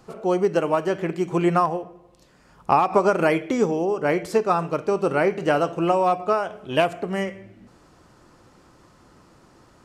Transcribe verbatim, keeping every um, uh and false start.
कोई भी दरवाज़ा खिड़की खुली ना हो। आप अगर राइटी हो, राइट से काम करते हो तो राइट ज़्यादा खुला हो आपका, लेफ़्ट में